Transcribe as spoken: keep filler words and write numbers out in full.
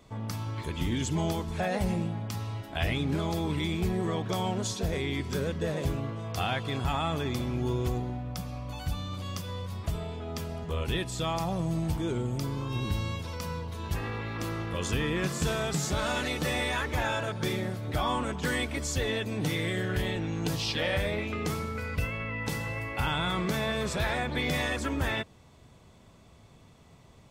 Could use more pay. Ain't no hero gonna save the day like in Hollywood, but it's all good, 'cause it's a sunny day, I got a beer, gonna drink it sitting here in the shade. I'm as happy as a man.